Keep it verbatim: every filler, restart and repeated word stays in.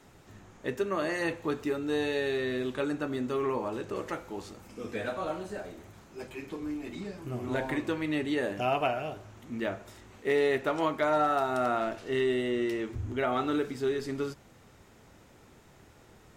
Esto no es cuestión del calentamiento global, esto es otra cosa. ¿Pero ustedes apagaron ese aire? La criptominería. No, no. La criptominería. Estaba apagada. Ya. Eh, estamos acá eh, grabando el episodio ciento